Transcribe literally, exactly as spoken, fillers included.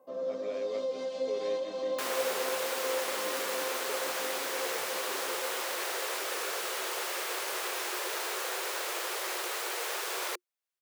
Ablaye Wade koreju ndi